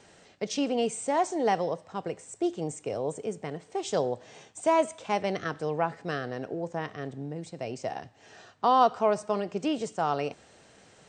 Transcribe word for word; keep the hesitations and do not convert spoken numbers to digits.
Achieving a certain level of public speaking skills is beneficial, says Kevin Abdulrahman, an author and motivator. Our correspondent Khadija Salih